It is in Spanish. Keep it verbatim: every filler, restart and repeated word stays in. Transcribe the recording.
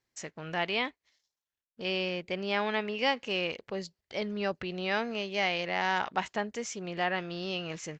secundaria, eh, tenía una amiga que, pues, en mi opinión, ella era bastante similar a mí en el sentido